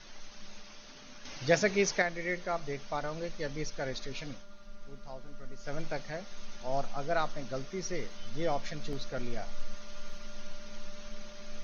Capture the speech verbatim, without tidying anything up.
जैसा कि इस कैंडिडेट का आप देख पा रहे होंगे कि अभी इसका रजिस्ट्रेशन दो हज़ार सत्ताईस तक है, और अगर आपने गलती से ये ऑप्शन चूज़ कर लिया